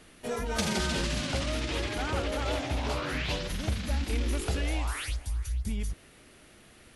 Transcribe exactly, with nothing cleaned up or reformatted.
In the streets, people